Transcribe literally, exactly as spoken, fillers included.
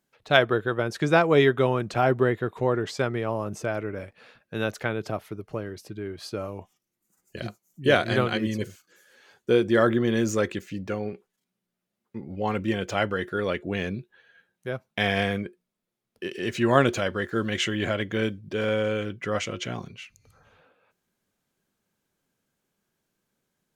tiebreaker events, because that way you're going tiebreaker, quarter, semi all on Saturday, and that's kind of tough for the players to do. So yeah, you, yeah, you and I mean, to. if the the argument is like if you don't want to be in a tiebreaker, like win, yeah, and if you aren't a tiebreaker, make sure you had a good uh, draw shot challenge.